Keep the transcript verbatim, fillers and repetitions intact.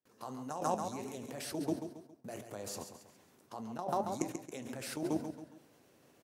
Han navnger en person. Merk hva jeg sa. Han navnger en person